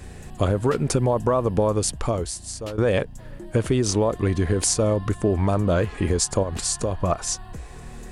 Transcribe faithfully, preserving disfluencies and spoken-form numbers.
I have written to my brother by this post so that, if he is likely to have sailed before Monday, he has time to stop us.